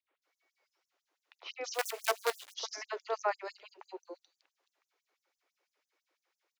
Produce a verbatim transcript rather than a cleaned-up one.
Чего я больше с вами разговаривать не буду.